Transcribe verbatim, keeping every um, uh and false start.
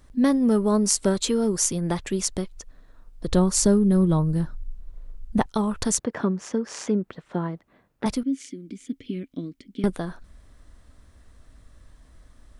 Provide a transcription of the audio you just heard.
Men were once virtuose in that respect, but are so no longer. The art has become so simplified that it will soon disappear altogether.